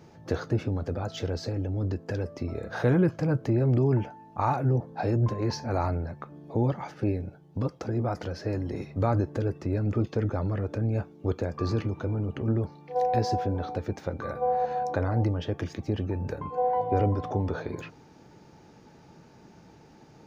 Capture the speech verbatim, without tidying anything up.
تختفي وما تبعتش رسائل لمدة تلات ايام. خلال التلات ايام دول عقله هيبدأ يسأل عنك، هو راح فين؟ بطل يبعت رسائل ليه؟ بعد التلات ايام دول ترجع مرة تانية وتعتذر له كمان وتقول له اسف ان اختفيت فجأة، كان عندي مشاكل كتير جدا، يا رب تكون بخير.